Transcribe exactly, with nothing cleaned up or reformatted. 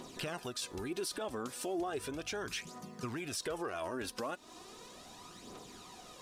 Catholics rediscover full life in the Church. The Rediscover Hour is brought